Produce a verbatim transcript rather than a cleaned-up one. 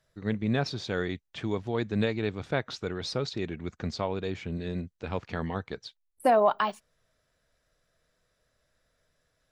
are going to be necessary to avoid the negative effects that are associated with consolidation in the healthcare markets? So I